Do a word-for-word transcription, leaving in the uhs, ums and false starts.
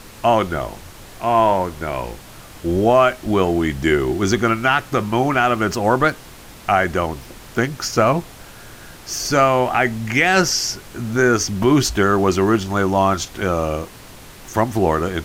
Oh, no. Oh, no. What will we do? Is it going to knock the moon out of its orbit? I don't think so. So I guess this booster was originally launched uh, from Florida in